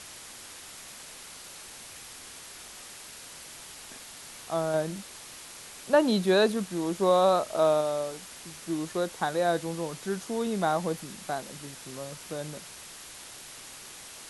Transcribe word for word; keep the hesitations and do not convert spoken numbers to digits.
嗯，那你觉得就比如说呃，就比如说谈恋爱中这种支出一般会怎么办呢？就是怎么分的？